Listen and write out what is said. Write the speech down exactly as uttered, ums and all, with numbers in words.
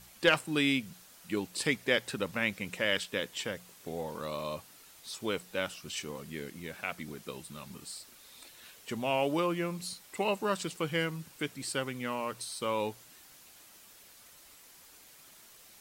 definitely you'll take that to the bank and cash that check for uh, Swift. That's for sure. You're you're happy with those numbers. Jamal Williams, twelve rushes for him, fifty-seven yards. So